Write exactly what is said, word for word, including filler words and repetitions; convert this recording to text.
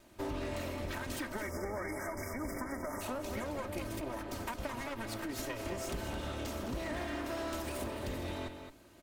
Doctor Gregory helps you find the hope you're looking for at the Harvest Crusade.